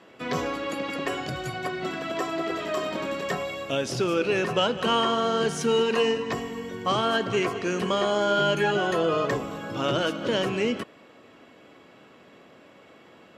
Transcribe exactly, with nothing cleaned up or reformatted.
असुर बकासुर आदिक मारो भक्तन